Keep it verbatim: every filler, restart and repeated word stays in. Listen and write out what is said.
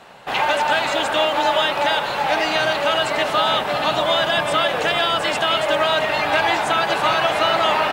As Glacial Storm with a white cap in the yellow colours, Kafar on the wide outside. Kayazi starts to run. They're inside the final furlong.